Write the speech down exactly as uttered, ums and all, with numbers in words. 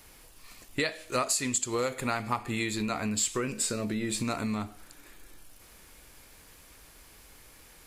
Yeah, that seems to work, and I'm happy using that in the sprints, and I'll be using that in my